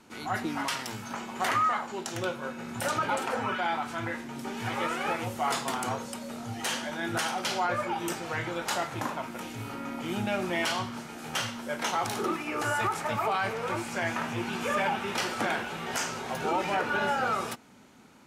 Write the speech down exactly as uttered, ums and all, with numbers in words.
eighteen miles. Our truck will deliver up to about one hundred, I guess, twenty-five miles. And then uh, otherwise we use a regular trucking company. You know now that probably sixty-five percent, maybe seventy percent of all of our business